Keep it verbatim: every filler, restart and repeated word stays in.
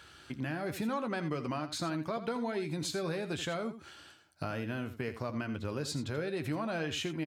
Now, if you're not a member of the Mark Steyn Club, don't worry, you can still hear the show. Uh, you don't have to be a club member to listen to it. If you want to shoot me